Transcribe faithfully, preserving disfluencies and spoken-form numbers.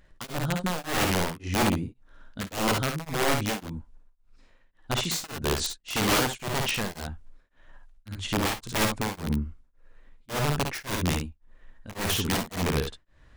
and I have no name, Julie, and I will have no more of you. As she said this, she rose from her chair, and she walked about the room. You have betrayed me, and there shall be an end of it.